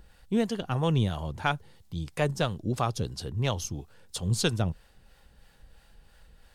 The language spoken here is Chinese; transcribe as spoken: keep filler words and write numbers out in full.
因为这个 ammonia 哦，它你肝脏无法转成尿素从肾脏